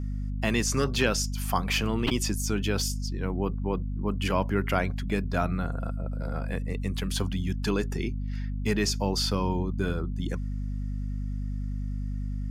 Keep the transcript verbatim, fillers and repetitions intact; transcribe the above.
And it's not just functional needs. It's not just, you know, what what what job you're trying to get done uh, uh, in terms of the utility. It is also the the